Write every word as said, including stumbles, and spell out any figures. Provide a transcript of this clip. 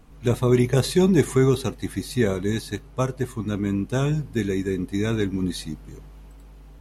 La fabricación de fuegos artificiales es parte fundamental de la identidad del municipio.